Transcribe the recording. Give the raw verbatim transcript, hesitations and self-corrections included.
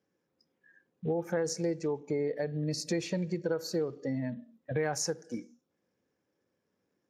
वो फ़ैसले जो कि एडमिनिस्ट्रेशन की तरफ से होते हैं, रियासत की